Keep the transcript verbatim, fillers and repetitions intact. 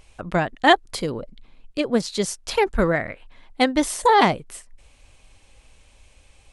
brought up to it. It was just temporary. And besides,